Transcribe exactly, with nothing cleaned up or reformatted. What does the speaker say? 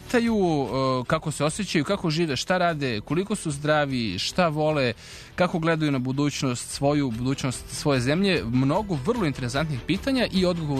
kako se osjećaju, kako žive, šta rade, koliko su zdravi, šta vole, kako gledaju na budućnost, svoju budućnost svoje zemlje. Mnogo vrlo interesantnih pitanja i odgovora